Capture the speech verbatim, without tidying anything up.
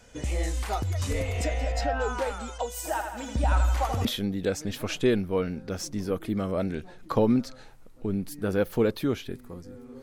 Menschen, die das nicht verstehen wollen, dass dieser Klimawandel kommt und dass er vor der Tür steht quasi.